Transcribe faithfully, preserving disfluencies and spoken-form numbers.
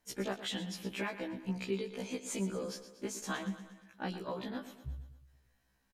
Its productions for Dragon included the hit singles This Time, Are You Old Enough?